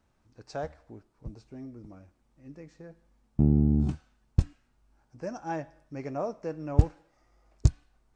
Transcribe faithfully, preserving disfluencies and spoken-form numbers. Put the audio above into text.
attack with, on the string with my index here. And then I make another dead note